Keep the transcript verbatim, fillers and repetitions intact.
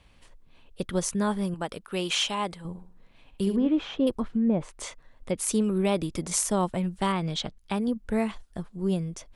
It was nothing but a grey shadow, a weary shape of mist that seemed ready to dissolve and vanish at any breath of wind